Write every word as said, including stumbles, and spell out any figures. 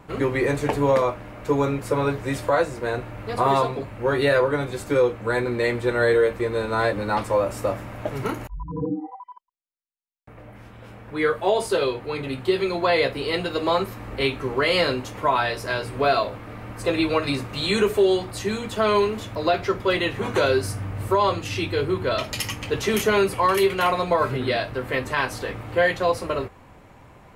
you'll be entered to uh to win some of these prizes, man. Yeah, it's pretty um, simple. We're yeah, we're gonna just do a random name generator at the end of the night and announce all that stuff. Mm-hmm. We are also going to be giving away at the end of the month a grand prize as well. It's going to be one of these beautiful two-toned electroplated hookahs from Chica Hookah. The two tones aren't even out on the market yet. They're fantastic. Carrie, tell us about it.